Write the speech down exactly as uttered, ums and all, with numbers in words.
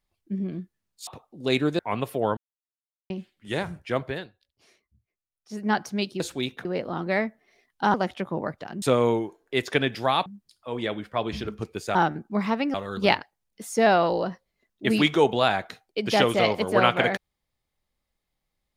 Mm-hmm. Later on the forum. Okay. Yeah, jump in. Just not to make you this week wait longer. Uh, electrical work done. So it's going to drop. Oh yeah, we probably should have put this out. Um, we're having a, yeah. So if we, we go black, the show's it. over. It's we're over. not going to.